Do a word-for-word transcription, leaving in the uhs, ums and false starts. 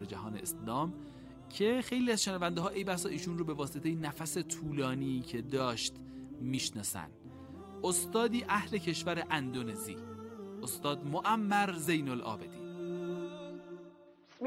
جهان اسلام که خیلی از شنونده ها ای بسا ایشون رو به واسطه نفس طولانی که داشت میشناسن. استادی اهل کشور اندونزی، استاد معمر زین العابدین.